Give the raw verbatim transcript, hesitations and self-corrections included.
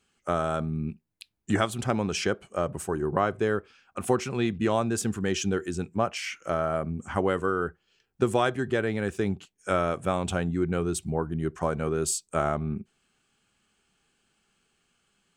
Um, you have some time on the ship uh, before you arrive there. Unfortunately, beyond this information, there isn't much. Um, however, the vibe you're getting, and I think uh, Valentine, you would know this. Morgan, you would probably know this. Um,